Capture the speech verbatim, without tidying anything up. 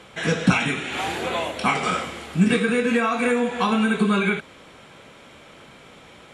തരും. അടുത്തത്, നിന്റെ ഹൃദയത്തിലെ ആഗ്രഹവും അവൻ നിനക്ക് നൽകട്ടെ.